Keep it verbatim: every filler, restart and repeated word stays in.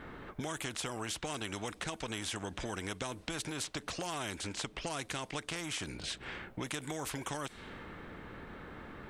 Markets are responding to what companies are reporting about business declines and supply complications. We get more from Carson.